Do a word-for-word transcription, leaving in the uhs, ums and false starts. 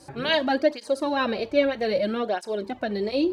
noy bal tati so sowama e temedere e nogas wala capanɗe nayyi